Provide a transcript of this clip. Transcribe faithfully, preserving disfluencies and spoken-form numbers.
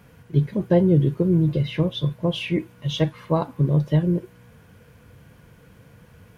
Les campagnes de communication sont conçues à chaque fois en internes.